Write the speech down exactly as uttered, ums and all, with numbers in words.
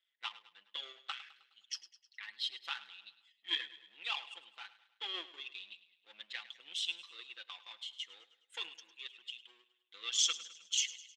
让我们都大得益处。感谢赞美你，愿荣耀颂赞都归给你。我们将同心合意的祷告祈求，奉主耶稣基督得胜的名求。